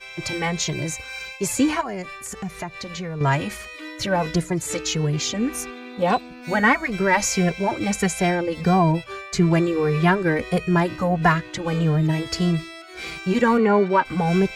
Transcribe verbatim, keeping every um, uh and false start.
to mention is, you see how it's affected your life throughout different situations? Yep. When I regress you, it won't necessarily go to when you were younger. It might go back to when you were nineteen. You don't know what moment